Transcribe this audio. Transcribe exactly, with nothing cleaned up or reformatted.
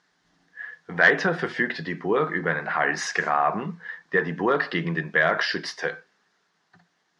Weiter verfügte die Burg über einen Halsgraben, der die Burg gegen den Berg schützte.